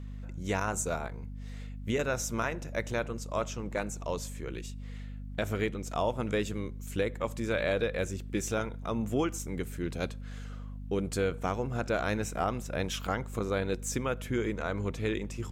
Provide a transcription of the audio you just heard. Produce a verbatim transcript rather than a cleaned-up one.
Ja sagen. Wie er das meint, erklärt uns Odd schon ganz ausführlich. Er verrät uns auch, an welchem Fleck auf dieser Erde er sich bislang am wohlsten gefühlt hat. Und äh, warum hat er eines Abends einen Schrank vor seine Zimmertür in einem Hotel in Tirol